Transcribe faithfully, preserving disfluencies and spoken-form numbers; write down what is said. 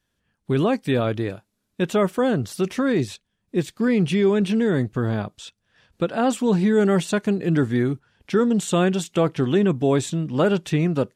We like the idea. It's our friends, the trees. It's green geoengineering, perhaps. But as we'll hear in our second interview, German scientist Doctor Lena Boysen led a team that